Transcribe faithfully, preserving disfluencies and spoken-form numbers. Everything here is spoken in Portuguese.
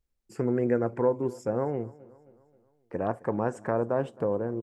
Se eu não me engano, a produção gráfica mais cara da história.